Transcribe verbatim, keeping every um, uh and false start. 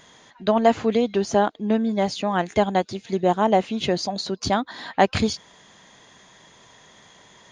Dans la foulée de sa nomination, Alternative libérale affiche son soutien à Christophe.